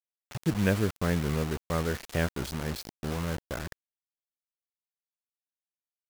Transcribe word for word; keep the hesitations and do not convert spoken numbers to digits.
I could never find another father half as nice as the one I've got.